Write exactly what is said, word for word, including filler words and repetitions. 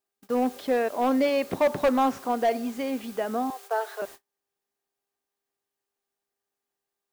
Donc, euh, on est proprement scandalisé, évidemment, par